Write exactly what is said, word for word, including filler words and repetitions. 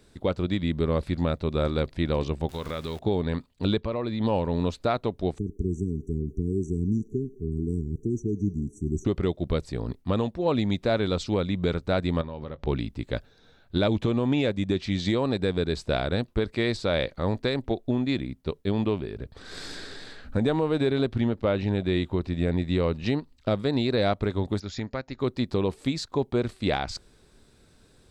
Il quattro di Libero ha firmato dal filosofo Corrado Ocone. Le parole di Moro: uno Stato può far presente a un paese amico o alleato i suoi giudizi, le sue preoccupazioni, ma non può limitare la sua libertà di manovra politica. L'autonomia di decisione deve restare perché essa è a un tempo un diritto e un dovere. Andiamo a vedere le prime pagine dei quotidiani di oggi. Avvenire apre con questo simpatico titolo: Fisco per fiaschi.